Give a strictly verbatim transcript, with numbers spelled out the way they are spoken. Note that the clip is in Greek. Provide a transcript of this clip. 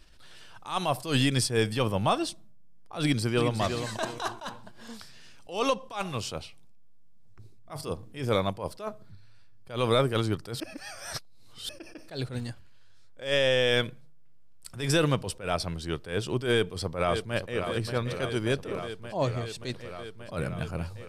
Άμα αυτό γίνει σε δύο εβδομάδες, ας γίνει σε δύο εβδομάδες. Όλο πάνω σας. Αυτό. Ήθελα να πω αυτά. Καλό βράδυ, καλές γιορτές. Καλή χρονιά. Ε, δεν ξέρουμε πώς περάσαμε στις γιορτές, ούτε πώς θα περάσουμε. Έχεις κανονίσει κάτι ιδιαίτερο? Όχι, σπίτι. Ωραία, μια χαρά.